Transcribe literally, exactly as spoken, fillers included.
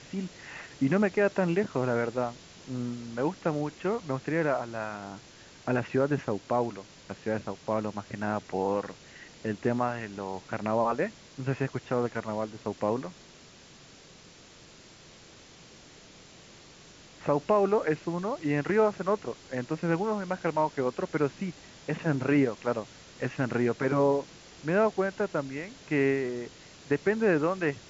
Brasil. Y no me queda tan lejos, la verdad. Mm, me gusta mucho, me gustaría ir a la, a la ciudad de Sao Paulo. La ciudad de Sao Paulo, más que nada por el tema de los carnavales. No sé si has escuchado del carnaval de Sao Paulo. Sao Paulo es uno y en Río hacen otro. Entonces algunos es más calmado que otros, pero sí, es en Río, claro, es en Río. Pero me he dado cuenta también que depende de dónde